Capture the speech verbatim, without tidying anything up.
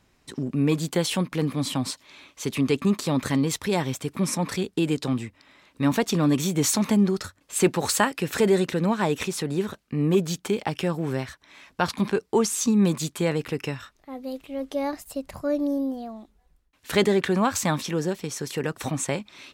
ou méditation de pleine conscience. C'est une technique qui entraîne l'esprit à rester concentré et détendu. Mais en fait, il en existe des centaines d'autres. C'est pour ça que Frédéric Lenoir a écrit ce livre « Méditer à cœur ouvert ». Parce qu'on peut aussi méditer avec le cœur. Avec le cœur, c'est trop mignon. Frédéric Lenoir, c'est un philosophe et sociologue français.